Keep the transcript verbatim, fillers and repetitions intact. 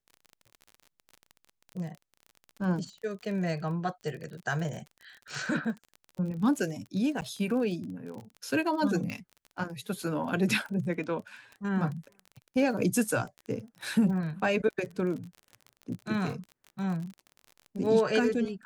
ね。うん。一生懸命頑張ってるけどダメね。もうね、まずね、家が広いのよ。それがまずね、あの、一つのあれであるんだけど、うん。まあ、部屋がいつつあって、うん。ファイブベッドルームって言ってて、うん。うん。で、いっかいと にエルディー